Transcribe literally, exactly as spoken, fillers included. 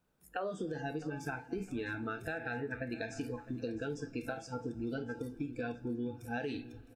Kalau sudah habis masa aktifnya, maka kalian akan dikasih waktu tenggang sekitar satu bulan atau tiga puluh hari.